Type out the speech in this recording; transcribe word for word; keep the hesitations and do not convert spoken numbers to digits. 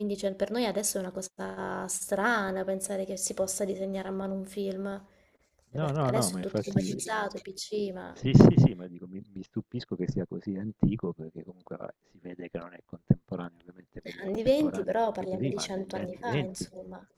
Quindi cioè, per noi adesso è una cosa strana pensare che si possa disegnare a mano un film, No, perché no, no, adesso ma è tutto infatti automatizzato, i P C, ma sì, sì, sì, ma dico, mi, mi stupisco che sia così antico perché comunque vabbè, si vede che non è contemporaneo, ovviamente per i anni venti contemporanei però è parliamo di così, ma cento negli anni anni fa, venti, insomma.